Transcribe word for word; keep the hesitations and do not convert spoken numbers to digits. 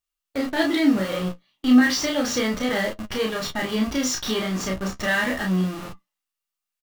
El padre muere y Marcelo se entera que los parientes quieren secuestrar al niño.